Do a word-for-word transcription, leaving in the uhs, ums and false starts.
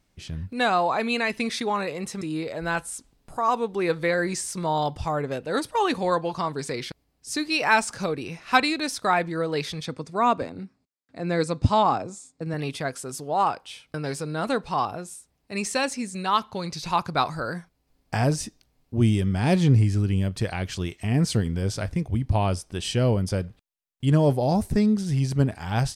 No, I mean, I think she wanted intimacy, and that's probably a very small part of it. There was probably horrible conversation. Sookie asks Cody, how do you describe your relationship with Robin? And there's a pause, and then he checks his watch. And there's another pause, and he says he's not going to talk about her. As we imagine he's leading up to actually answering this, I think we paused the show and said, you know, of all things he's been asked